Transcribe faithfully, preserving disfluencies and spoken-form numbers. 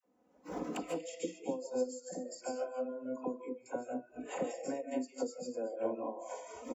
H equals and seven copy has made this person the known of.